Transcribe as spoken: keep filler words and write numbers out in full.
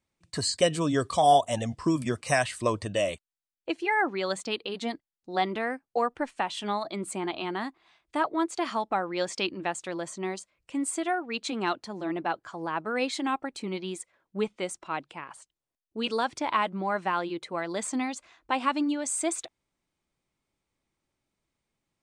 to schedule your call and improve your cash flow today. If you're a real estate agent, lender, or professional in Santa Ana that wants to help our real estate investor listeners, consider reaching out to learn about collaboration opportunities with this podcast. We'd love to add more value to our listeners by having you assist